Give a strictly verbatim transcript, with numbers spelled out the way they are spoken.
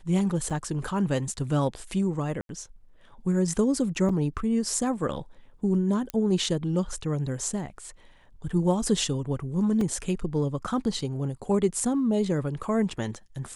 The Anglo-Saxon convents developed few writers, whereas those of Germany produced several who not only shed luster on their sex, but who also showed what woman is capable of accomplishing when accorded some measure of encouragement and